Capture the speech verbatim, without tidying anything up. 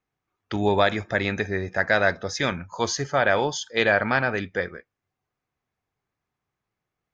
Tuvo varios parientes de destacada actuación: Josefa Araoz era hermana del Pbro.